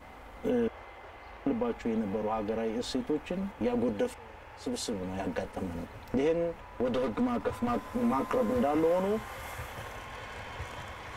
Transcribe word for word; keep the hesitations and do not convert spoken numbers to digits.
ልባቸው የነበሩ ሀገራዊ እሴቶችን ያጎደፈ ስብስብ ነው ያጋጠመን ይሄን ወደ ህግ ማቀፍ ማቅረብ እንዳለ ሆኖ